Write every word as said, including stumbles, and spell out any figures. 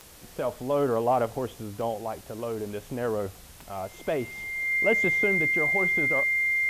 self-loader, a lot of horses don't like to load in this narrow uh, space. Let's assume that your horses are